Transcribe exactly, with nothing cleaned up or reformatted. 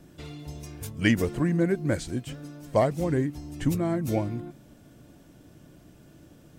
Leave a three-minute message, five one eight, two nine one